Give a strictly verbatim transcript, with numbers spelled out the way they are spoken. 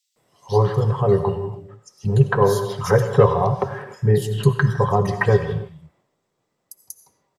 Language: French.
Rejoindra le groupe, Nichols restera mais s'occupera des claviers.